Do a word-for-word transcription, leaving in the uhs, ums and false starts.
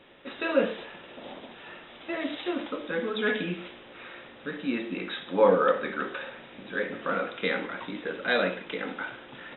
Phyllis. There's Phyllis. Oh, there goes Ricky. Ricky is the explorer of the group. He's right in front of the camera. He says, I like the camera.